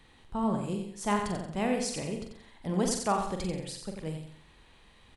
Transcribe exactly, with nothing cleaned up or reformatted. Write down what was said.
Polly sat up very straight and whisked off the tears quickly.